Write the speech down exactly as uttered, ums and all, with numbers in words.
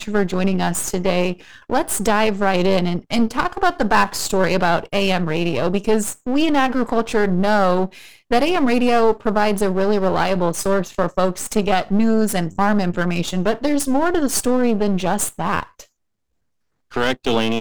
for joining us today. Let's dive right in and, and talk about the backstory about A M radio, because we in agriculture know that A M radio provides a really reliable source for folks to get news and farm information, but there's more to the story than just that. Correct, Delaney.